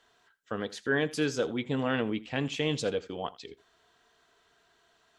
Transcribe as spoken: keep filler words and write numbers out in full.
from experiences that we can learn, and we can change that if we want to.